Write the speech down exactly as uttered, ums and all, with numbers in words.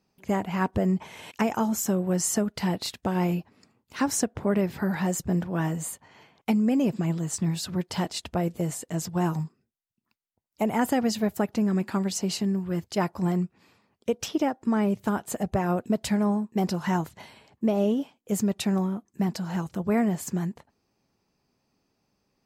that happen. I also was so touched by how supportive her husband was, and many of my listeners were touched by this as well. And as I was reflecting on my conversation with Jacqueline, it teed up my thoughts about maternal mental health. May is Maternal Mental Health Awareness Month.